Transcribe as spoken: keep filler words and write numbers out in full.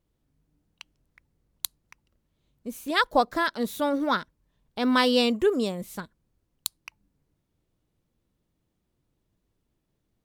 Nsia kɔka nson ho a, ɛma yɛn du mmiɛnsa.